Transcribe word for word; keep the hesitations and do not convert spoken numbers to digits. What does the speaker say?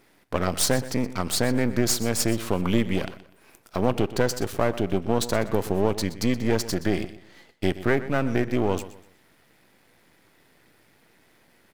but I'm sending, I'm sending this message from Libya. I want to testify to the Most High God for what He did yesterday. A pregnant lady was